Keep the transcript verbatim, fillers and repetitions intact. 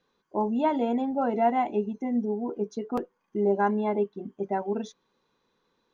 Ogia lehenengo erara egiten dugu etxeko legamiarekin, eta agur esaten.